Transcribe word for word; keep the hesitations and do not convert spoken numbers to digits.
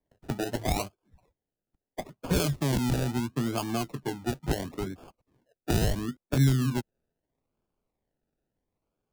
Managing on multiple book launches, um, and then